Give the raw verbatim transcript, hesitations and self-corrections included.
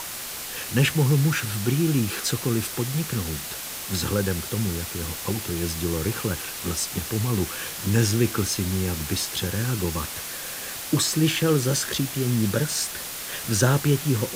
Než mohl muž v brýlích cokoliv podniknout, vzhledem k tomu, jak jeho auto jezdilo rychle, vlastně pomalu, nezvykl si nijak bystře reagovat, uslyšel zaskřípění brzd, v zápětí ho